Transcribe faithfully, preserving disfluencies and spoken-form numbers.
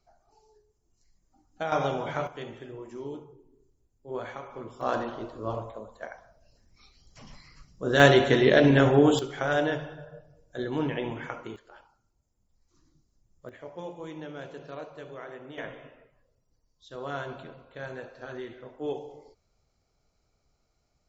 أعظم حق في الوجود هو حق الخالق تبارك وتعالى، وذلك لأنه سبحانه المنعم حقيقة، والحقوق إنما تترتب على النعم، سواء كانت هذه الحقوق